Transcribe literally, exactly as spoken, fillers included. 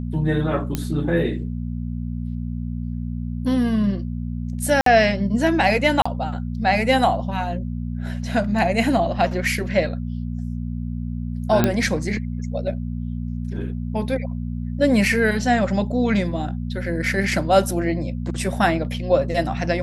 中间那段不适配。嗯，再你再买个电脑吧，买个电脑的话，就买个电脑的话就适配了。哦，对，你嗯，手机是安卓的。对。哦，对哦，那你是现在有什么顾虑吗？就是是什么阻止你不去换一个苹果的电脑，还在用？